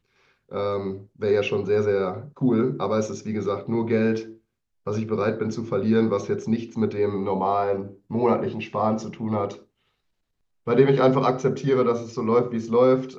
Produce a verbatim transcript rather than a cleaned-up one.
Ähm, wäre ja schon sehr, sehr cool. Aber es ist, wie gesagt, nur Geld, was ich bereit bin zu verlieren, was jetzt nichts mit dem normalen monatlichen Sparen zu tun hat, bei dem ich einfach akzeptiere, dass es so läuft, wie es läuft.